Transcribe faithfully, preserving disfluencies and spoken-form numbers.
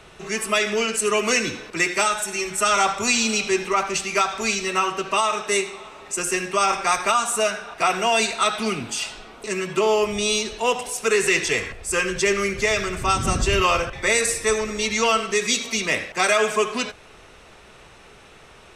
Câți mai mulți români plecați din țara pâinii pentru a câștiga pâine în altă parte, să se întoarcă acasă, ca noi atunci, în două mii optsprezece, să îngenunchem în fața celor peste un milion de victime care au făcut